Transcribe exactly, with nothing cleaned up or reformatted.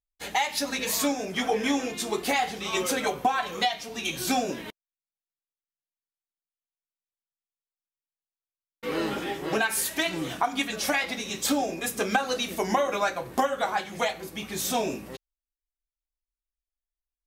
Actually assume you immune to a casualty until your body naturally exhumed. When I spit, I'm giving tragedy a tune. It's the melody for murder, like a burger, how you rappers be consumed.